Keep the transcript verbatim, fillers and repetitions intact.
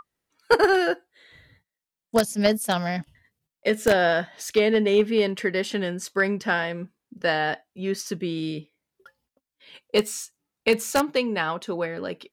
What's Midsummer? It's a Scandinavian tradition in springtime that used to be... It's it's something now to where, like,